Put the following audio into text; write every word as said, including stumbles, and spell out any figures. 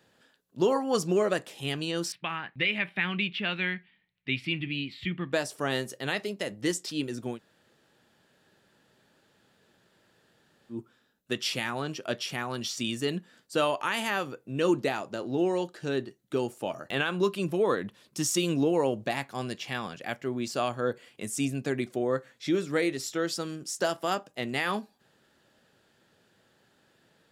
Laura was more of a cameo spot. They have found each other. They seem to be super best friends, and I think that this team is going to the challenge, a challenge season. So I have no doubt that Laurel could go far, and I'm looking forward to seeing Laurel back on the challenge. After we saw her in season thirty-four, she was ready to stir some stuff up, and now